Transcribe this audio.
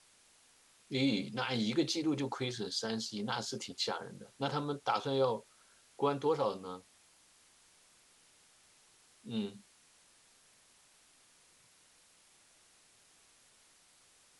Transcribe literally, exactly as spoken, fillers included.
咦，那一个季度就亏损三十亿，那是挺吓人的。那他们打算要关多少呢？嗯。